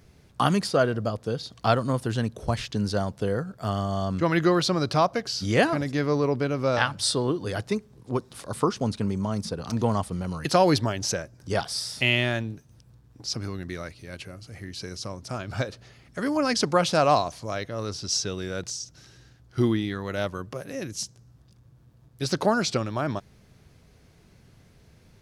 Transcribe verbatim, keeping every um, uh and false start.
I'm excited about this. I don't know if there's any questions out there. Um, Do you want me to go over some of the topics? Yeah. Kind of give a little bit of a... Absolutely. I think what our first one's going to be mindset. I'm going off of memory. It's always mindset. Yes. And some people are going to be like, yeah, Travis, I hear you say this all the time. But everyone likes to brush that off. Like, oh, this is silly. That's hooey or whatever. But it's, it's the cornerstone in my mind.